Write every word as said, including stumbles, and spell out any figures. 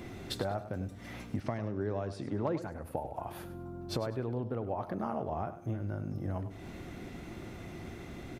step, and you finally realize that your leg's not going to fall off. So I did a little bit of walking, not a lot, and then, you know,